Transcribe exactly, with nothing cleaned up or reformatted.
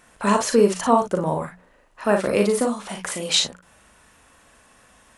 Perhaps we have taught them more. However, it is all vexation.